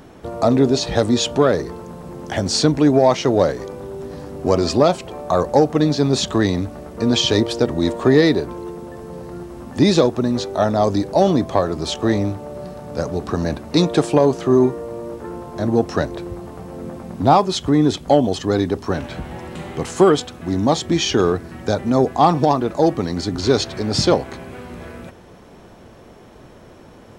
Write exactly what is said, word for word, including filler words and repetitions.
under this heavy spray and simply wash away. What is left are openings in the screen in the shapes that we've created. These openings are now the only part of the screen that will permit ink to flow through and will print. Now the screen is almost ready to print, but first we must be sure that no unwanted openings exist in the silk.